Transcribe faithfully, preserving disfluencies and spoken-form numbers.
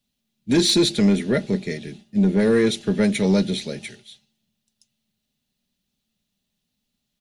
This system is replicated in the various provincial legislatures.